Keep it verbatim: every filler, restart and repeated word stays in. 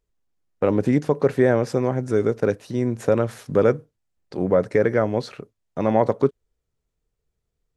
فلما تيجي تفكر فيها مثلا واحد زي ده تلاتين سنة في بلد وبعد كده رجع مصر، انا ما اعتقدش